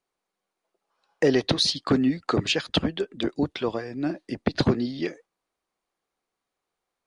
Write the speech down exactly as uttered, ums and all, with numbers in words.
Elle est aussi connue comme Gertrude de Haute-Lorraine et Pétronille.